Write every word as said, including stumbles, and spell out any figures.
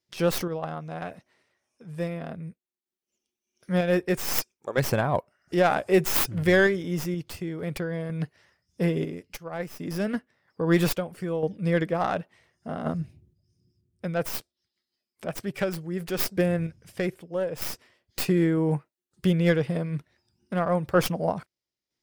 just rely on that, then, man, it, it's... We're missing out. Yeah, it's mm-hmm. very easy to enter in a dry season where we just don't feel near to God. Um, and that's that's because we've just been faithless to be near to him in our own personal walk.